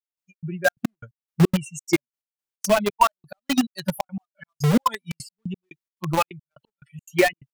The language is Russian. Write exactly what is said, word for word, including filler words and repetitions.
и аббревиатура, но не система. С вами Павел Каныгин, это формат разбора, и сегодня мы поговорим о том, как россияне